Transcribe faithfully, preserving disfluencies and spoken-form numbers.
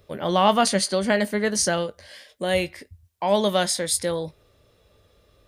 when a lot of us are still trying to figure this out. Like, all of us are still